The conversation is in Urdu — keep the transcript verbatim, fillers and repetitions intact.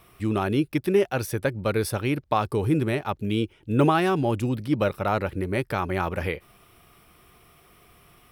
یونانی کتنے عرصے تک برصغیر پاک و ہند میں اپنی نمایاں موجودگی برقرار رکھنے میں کامیاب رہے؟